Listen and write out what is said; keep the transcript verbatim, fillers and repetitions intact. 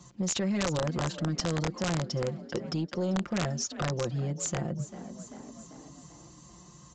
Mister Harewood left Matilda quieted, but deeply impressed by what he had said.